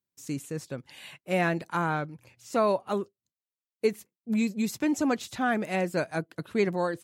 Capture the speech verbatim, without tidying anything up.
system. And um, so uh, it's you, you spend so much time as a, a, a creative arts